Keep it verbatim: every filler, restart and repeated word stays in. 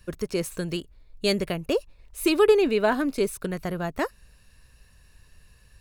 గుర్తు చేస్తుంది, ఎందుకంటే శివుడిని వివాహం చేసుకున్న తరువాత